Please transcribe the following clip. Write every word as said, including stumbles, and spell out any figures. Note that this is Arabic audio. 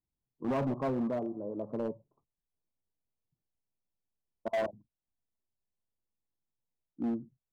ونقعد نقيم بقى الاكلات. اه. مم.